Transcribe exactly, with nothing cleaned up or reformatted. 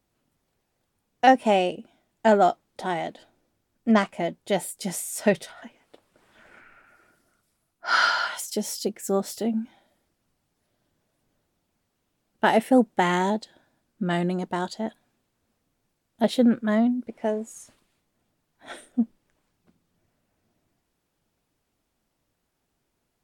Okay, a lot tired. Knackered, just, just so tired. It's just exhausting. But I feel bad moaning about it. I shouldn't moan because